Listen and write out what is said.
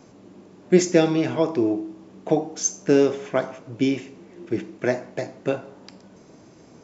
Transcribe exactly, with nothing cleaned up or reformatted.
please tell me how to cook stir fried beef with black pepper